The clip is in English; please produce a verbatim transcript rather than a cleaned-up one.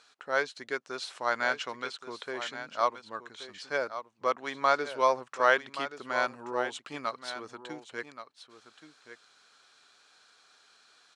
tries to get this financial misquotation out of Murchison's head, but we might as well have tried to keep the man who rolls peanuts with a toothpick.